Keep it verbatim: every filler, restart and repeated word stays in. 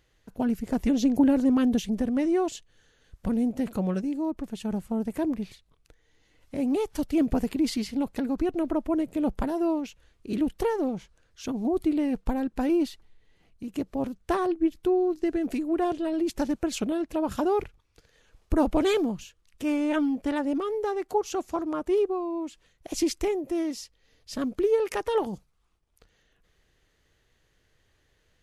La cualificación singular de mandos intermedios, ponente, como lo digo, el profesor Oxford de Cambridge. En estos tiempos de crisis en los que el gobierno propone que los parados ilustrados son útiles para el país y que por tal virtud deben figurar en la lista de personal trabajador, proponemos que ante la demanda de cursos formativos existentes se amplíe el catálogo.